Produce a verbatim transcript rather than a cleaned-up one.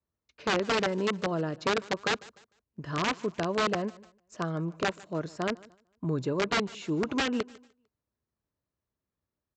खेळगड्यांनी बॉलाचेर फकत धा फुटांवयल्यान सामक्या फोर्सान म्हजेवटेन शूट मारली.